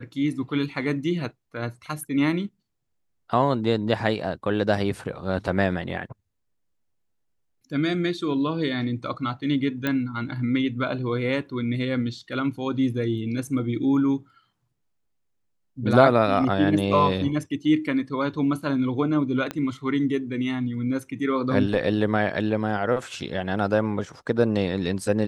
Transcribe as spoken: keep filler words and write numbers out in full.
التركيز وكل الحاجات دي هت... هتتحسن يعني. اه، دي دي حقيقة، كل ده هيفرق آه، تماما يعني. تمام ماشي والله، يعني انت اقنعتني جدا عن اهمية بقى الهوايات، وان هي مش كلام فاضي زي الناس ما بيقولوا. لا بالعكس لا يعني لا في ناس اه في يعني ناس كتير كانت هواياتهم مثلا الغنى، ودلوقتي مشهورين جدا يعني، والناس كتير واخداهم. اللي اللي ما اللي ما يعرفش، يعني انا دايما بشوف كده ان الانسان